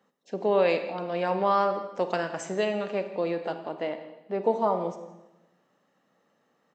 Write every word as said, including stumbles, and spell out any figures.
すごいあの山とかなんか自然が結構豊かで、でご飯も